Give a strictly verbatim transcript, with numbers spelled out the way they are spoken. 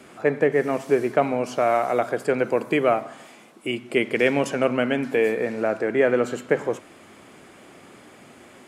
Gente que nos dedicamos a, a la gestión deportiva y que creemos enormemente en la teoría de los espejos.